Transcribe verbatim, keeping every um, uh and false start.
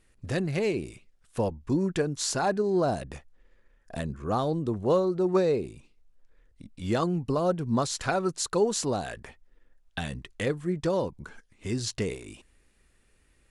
Then hey, for boot and saddle, lad, and round the world away. Young blood must have its course, lad, and every dog his day.